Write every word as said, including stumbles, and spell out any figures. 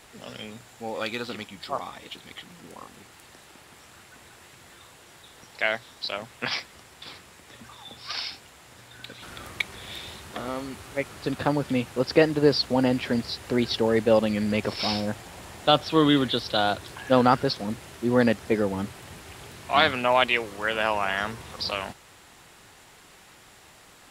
I, well, like, it doesn't make you dry, it just makes you warm. Okay, so. um, Then come with me. Let's get into this one entrance, three-story building and make a fire. That's where we were just at. No, not this one. We were in a bigger one. I have no idea where the hell I am, so...